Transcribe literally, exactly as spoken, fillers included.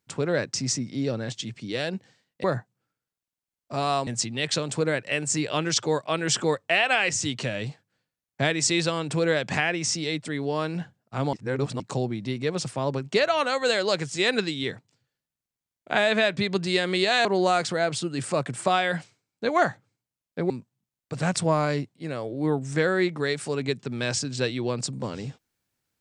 Twitter at T C E on S G P N. Where? Um, N C Nicks on Twitter at N C underscore underscore N I C K. Patty C's on Twitter at Patty C eight three one. I'm on there. There's no Colby D. Give us a follow, but get on over there. Look, it's the end of the year. I've had people D M me. Yeah, total locks were absolutely fucking fire. They were. They were. But that's why, you know, we're very grateful to get the message that you won some money.